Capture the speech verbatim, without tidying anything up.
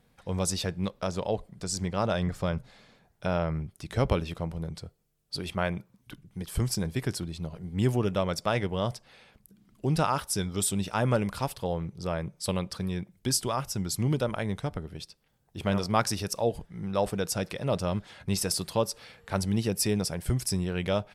Und was ich halt, also auch, das ist mir gerade eingefallen, ähm, die körperliche Komponente. So, ich meine, mit fünfzehn entwickelst du dich noch. Mir wurde damals beigebracht, unter achtzehn wirst du nicht einmal im Kraftraum sein, sondern trainieren, bis du achtzehn bist, nur mit deinem eigenen Körpergewicht. Ich meine, ja. das mag sich jetzt auch im Laufe der Zeit geändert haben. Nichtsdestotrotz kannst du mir nicht erzählen, dass ein fünfzehnjähriger